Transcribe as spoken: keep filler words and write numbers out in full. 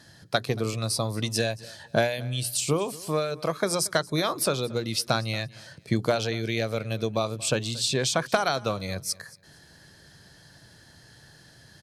Takie drużyny są w Lidze Mistrzów. Trochę zaskakujące, że byli w stanie piłkarze Jurija Wernyduba wyprzedzić Szachtara Donieck.